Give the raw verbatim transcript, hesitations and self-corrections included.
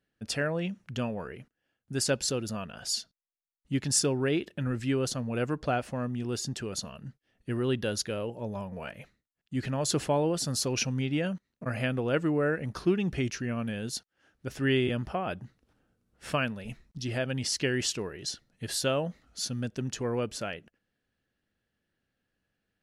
Monetarily, don't worry. This episode is on us. You can still rate and review us on whatever platform you listen to us on. It really does go a long way. You can also follow us on social media. Our handle everywhere, including Patreon, is the three a.m. pod. Finally, do you have any scary stories? If so, submit them to our website.